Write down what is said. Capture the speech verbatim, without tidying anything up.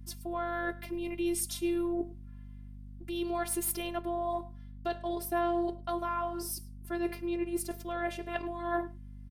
for communities to be more sustainable, but also allows for the communities to flourish a bit more.